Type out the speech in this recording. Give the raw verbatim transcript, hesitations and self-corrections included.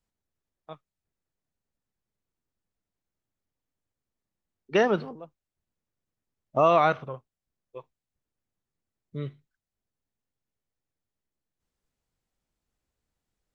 آه. جامد والله. اه عارفه طبعا. آه. مم.